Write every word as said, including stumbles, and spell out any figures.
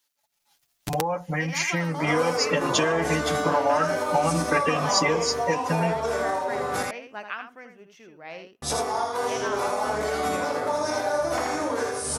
More mainstream viewers enjoy his broad, unpretentious, ethnic. Right? Like, I'm friends with you, right? And, um,